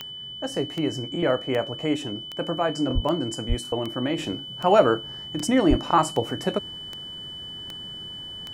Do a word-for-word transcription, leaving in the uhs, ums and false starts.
S A P is an E R P application that provides an abundance of useful information. However, it's nearly impossible for typical